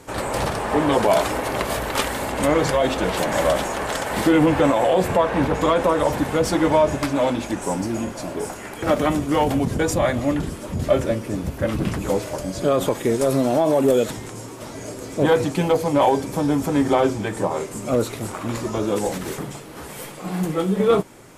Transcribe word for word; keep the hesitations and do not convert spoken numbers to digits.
Wunderbar. Na, das reicht ja schon. Aber ich will den Hund dann auch auspacken. Ich habe drei Tage auf die Presse gewartet, die sind auch nicht gekommen. Hier liegt sie so. Ja, dran glauben muss besser ein Hund als ein Kind. Kann ich jetzt nicht auspacken. Ja, ist okay. Das ist machen wir lieber jetzt. Okay. Die hat die Kinder von, der Auto, von, den, von den Gleisen weggehalten. Alles klar. Die müsste bei selber umgehen. Und dann, wie gesagt,